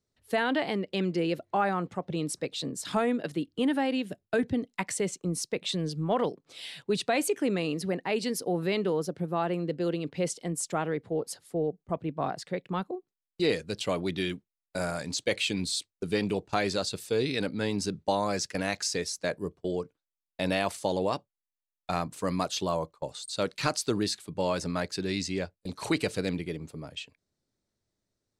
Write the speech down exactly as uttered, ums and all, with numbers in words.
Founder and M D of Ion Property Inspections, home of the innovative open access inspections model, which basically means when agents or vendors are providing the building and pest and strata reports for property buyers. Correct, Michael? Yeah, that's right. We do uh, inspections. The vendor pays us a fee, and it means that buyers can access that report and our follow-up um, for a much lower cost. So it cuts the risk for buyers and makes it easier and quicker for them to get information.